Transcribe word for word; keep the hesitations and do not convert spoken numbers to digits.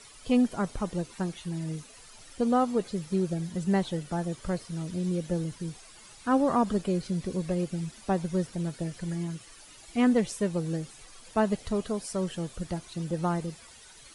Kings are public functionaries. The love which is due them is measured by their personal amiability, our obligation to obey them by the wisdom of their commands, and their civil list by the total social production divided.